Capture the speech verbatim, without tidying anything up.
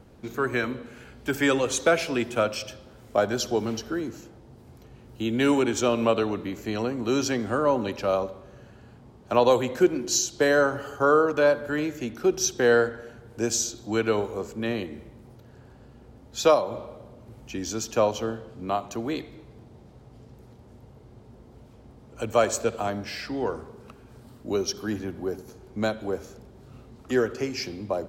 For him to feel especially touched by this woman's grief. He knew what his own mother would be feeling, losing her only child. And although he couldn't spare her that grief, he could spare this widow of Nain. So, Jesus tells her not to weep. Advice that I'm sure was greeted with, met with irritation by